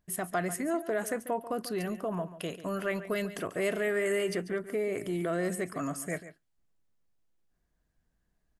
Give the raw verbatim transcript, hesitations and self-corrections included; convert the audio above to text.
desaparecidos, pero hace poco tuvieron como que un reencuentro. R B D, yo creo que lo debes de conocer.